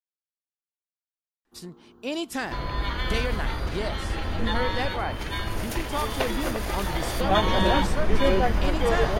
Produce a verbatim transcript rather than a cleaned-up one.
Anytime, day or night. Yes, you heard that right. You can talk to a human on the Discovery of Earth anytime.